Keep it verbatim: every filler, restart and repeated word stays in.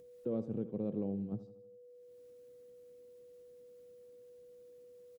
Te va a hacer recordarlo aún más.